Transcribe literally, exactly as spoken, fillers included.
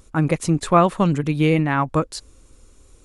I'm getting twelve hundred a year now, but